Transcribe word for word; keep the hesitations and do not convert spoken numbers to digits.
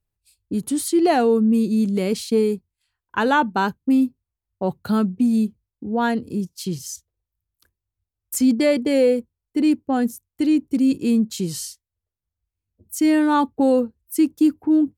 Ìtúsílẹ̀ omi ilẹ̀ ṣe alábàápín ọ̀kan bí one inches ti dédé three point three three inches ti ránkò tí kíkún